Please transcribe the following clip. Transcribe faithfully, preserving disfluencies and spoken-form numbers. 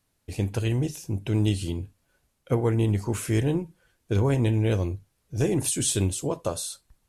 Gen tɣimit n tunigin, awalen-nnek uffiren d wayen-nniḍen, dayen fessusen s waṭas.